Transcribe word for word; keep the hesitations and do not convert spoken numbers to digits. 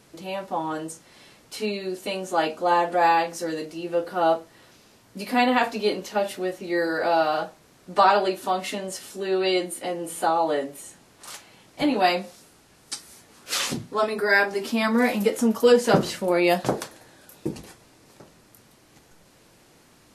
tampons to things like Glad Rags or the Diva Cup. You kind of have to get in touch with your uh, bodily functions, fluids, and solids. Anyway, let me grab the camera and get some close-ups for you.